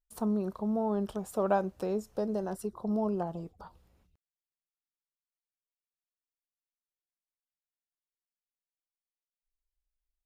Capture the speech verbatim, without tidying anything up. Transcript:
También como en restaurantes venden así como la arepa.